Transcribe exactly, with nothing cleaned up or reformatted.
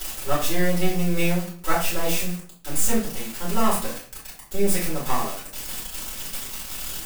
luxuriant evening meal, gratulation, and sympathy and laughter, music in the parlour.